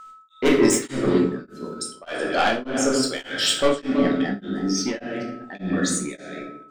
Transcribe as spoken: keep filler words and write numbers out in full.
It is heavily influenced by the dialects of Spanish spoken in Andalusia and Murcia.